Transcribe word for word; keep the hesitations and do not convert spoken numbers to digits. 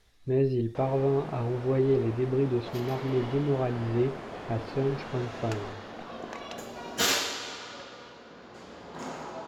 Mais il parvint à envoyer les débris de son armée démoralisée à Sung Chang-fang.